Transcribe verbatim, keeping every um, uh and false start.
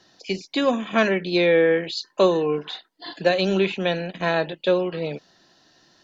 It's two hundred years old, the Englishman had told him.